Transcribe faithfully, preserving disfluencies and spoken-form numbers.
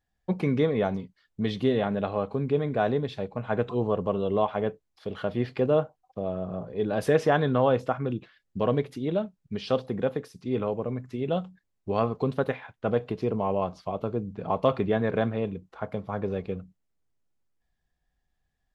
ممكن جيم يعني، مش جي يعني، لو هيكون جيمنج عليه مش هيكون حاجات اوفر برضه، اللي هو حاجات في الخفيف كده. فالاساس يعني ان هو يستحمل برامج تقيله، مش شرط جرافيكس تقيل، هو برامج تقيله، وهيكون فاتح تابات كتير مع بعض. فاعتقد اعتقد يعني الرام هي اللي بتتحكم في حاجه زي كده.